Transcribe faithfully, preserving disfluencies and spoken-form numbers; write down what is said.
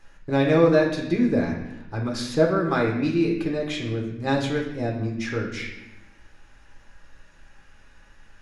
And I know that to do that, I must sever my immediate connection with Nazareth Avenue Church.